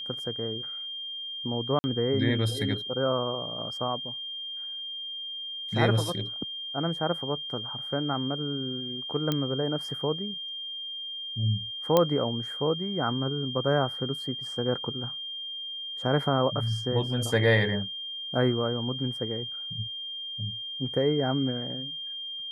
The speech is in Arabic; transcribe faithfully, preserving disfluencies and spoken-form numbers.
بطل سجاير. الموضوع مضايقني ليه بس مضايقني كده؟ بطريقة صعبة. مش ليه عارف بس ابطل. كده؟ انا مش عارف ابطل حرفيا، عمال كل ما بلاقي نفسي فاضي مم. فاضي او مش فاضي عمال بضيع فلوسي في السجاير كلها. مش عارف اوقف ازاي مدمن الصراحة. سجاير يعني. ايوه ايوه، مدمن سجاير. مم. انت ايه يا عم؟